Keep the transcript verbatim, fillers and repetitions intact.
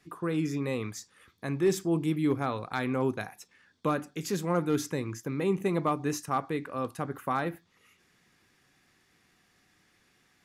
crazy names. And this will give you hell, I know that. But it's just one of those things. The main thing about this topic of topic five